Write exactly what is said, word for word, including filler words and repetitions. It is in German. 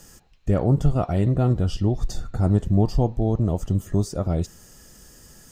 Der untere Eingang der Schlucht kann mit Motorbooten auf dem Fluss erreicht werden.